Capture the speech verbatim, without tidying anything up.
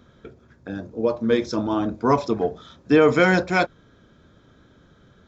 and what makes a mine profitable. They are very attractive.